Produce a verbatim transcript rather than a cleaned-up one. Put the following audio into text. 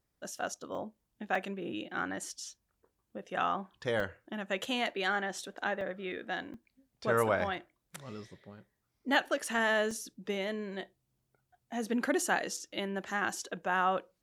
this festival, if I can be honest with y'all. Tear. And if I can't be honest with either of you, then Tear what's away. the point? What is the point? Netflix has been has been criticized in the past about